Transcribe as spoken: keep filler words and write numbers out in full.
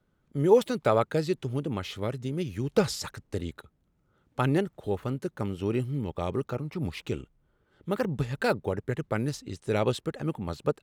مےٚ اوس نہٕ توقع ز تہنٛد مشورٕ دیہ مےٚ یوتاہ سخت طریقہٕ۔ پننین خوفن تہٕ کمزورین ہنٛد مقابلہٕ کرن چھ مشکل، مگر بہٕ ہیکا گۄڈٕ پیٹھٕ پننس اضطرابس پیٹھ امیک مثبت